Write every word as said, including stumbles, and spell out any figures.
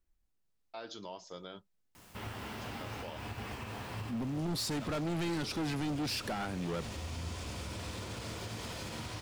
nossa, né? Não sei, pra mim vem, as coisas vêm do escárnio. É...